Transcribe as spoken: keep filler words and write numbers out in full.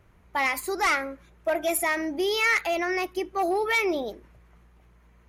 Para Sudán, porque Zambia era un equipo juvenil.